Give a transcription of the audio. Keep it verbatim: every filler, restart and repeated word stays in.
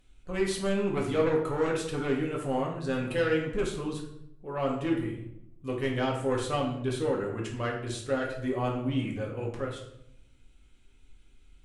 Policemen with yellow cords to their uniforms and carrying pistols were on duty, looking out for some disorder which might distract the ennui that oppressed them.